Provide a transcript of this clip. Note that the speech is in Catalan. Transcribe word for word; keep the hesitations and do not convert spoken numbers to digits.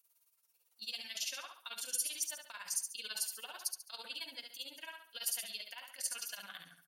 I en això els ocells de pas i les flors haurien de tindre la serietat que se'ls demana.